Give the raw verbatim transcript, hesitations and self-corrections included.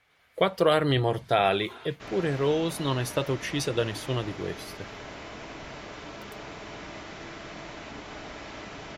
Quattro armi mortali, eppure Rose non è stata uccisa da nessuna di queste.